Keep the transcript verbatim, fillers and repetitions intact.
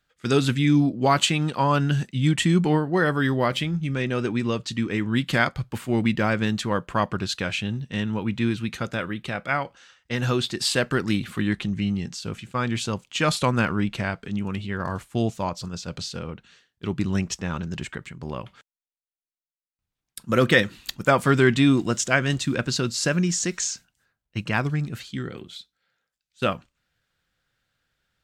For those of you watching on YouTube or wherever you're watching, you may know that we love to do a recap before we dive into our proper discussion. And what we do is we cut that recap out and host it separately for your convenience. So if you find yourself just on that recap and you want to hear our full thoughts on this episode, it'll be linked down in the description below. But okay, without further ado, let's dive into episode seventy-six, A Gathering of Heroes. So,